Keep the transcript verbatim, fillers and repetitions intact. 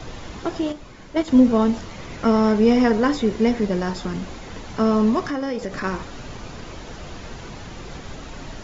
Okay, let's move on. Uh, we have last week left with the last one. Um, what color is the car?